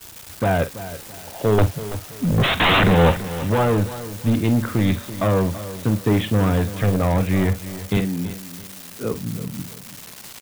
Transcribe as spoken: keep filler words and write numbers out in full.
that whole scandal was the increase of sensationalized terminology in uh,